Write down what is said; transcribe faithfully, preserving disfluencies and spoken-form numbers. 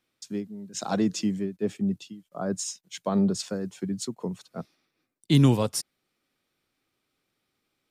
Deswegen das Additive definitiv als spannendes Feld für die Zukunft. Ja. Innovation.